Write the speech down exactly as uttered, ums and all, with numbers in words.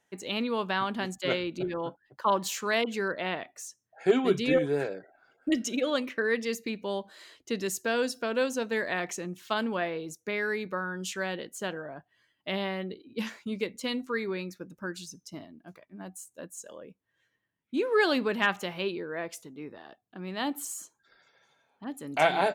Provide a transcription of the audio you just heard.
its annual Valentine's Day deal called Shred Your Ex. Who would deal, do that? The deal encourages people to dispose photos of their ex in fun ways, bury, burn, shred, et cetera. And you get ten free wings with the purchase of ten. Okay, that's that's silly. You really would have to hate your ex to do that. I mean, that's that's intense. I, I,